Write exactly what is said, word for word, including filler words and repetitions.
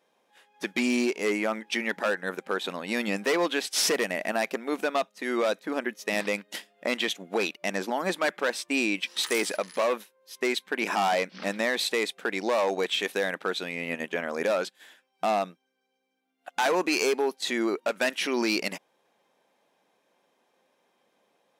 to be a young junior partner of the personal union, they will just sit in it, and I can move them up to uh, two hundred standing and just wait. And as long as my prestige stays above, stays pretty high, and theirs stays pretty low, which if they're in a personal union, it generally does, um, I will be able to eventually inherit